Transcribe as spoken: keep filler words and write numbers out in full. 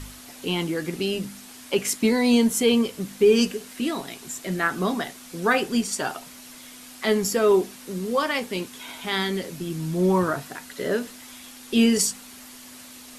and you're going to be experiencing big feelings in that moment, rightly so. And so what I think can be more effective is